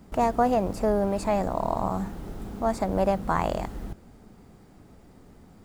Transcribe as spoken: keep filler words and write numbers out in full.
แกก็เห็นชื่อไม่ใช่หรอว่าฉันไม่ได้ไปอ่ะ